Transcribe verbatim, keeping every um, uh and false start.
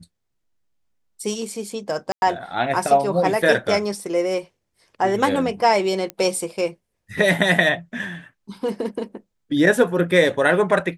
Sí, sí, sí, total. Han Así estado que muy ojalá que este cerca. año se le dé. Además no me Bien. cae bien el P S G. ¿Y eso por qué? ¿Por algo en particular?